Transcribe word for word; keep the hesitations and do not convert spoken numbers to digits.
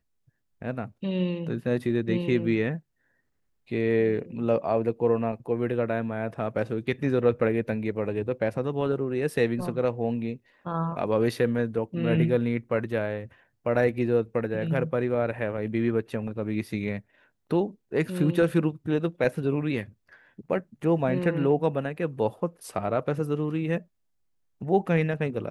है ना। हम्म। तो इस सारी चीज़ें देखी भी हम्म। है कि हम्म। मतलब अब जब कोरोना कोविड का टाइम आया था, पैसों की कितनी ज़रूरत पड़ गई, तंगी पड़ गई, तो पैसा तो बहुत ज़रूरी है, सेविंग्स हाँ। वगैरह होंगी। हाँ। अब भविष्य में हम्म। मेडिकल नीड पड़ जाए, पढ़ाई की ज़रूरत पड़ जाए, घर हम्म। परिवार है भाई, बीवी बच्चे होंगे कभी किसी के, तो एक फ्यूचर हम्म। फिर के लिए तो पैसा ज़रूरी है। बट जो माइंडसेट हम्म। लोगों का बना है कि बहुत सारा पैसा ज़रूरी है, वो कहीं ना कहीं गलत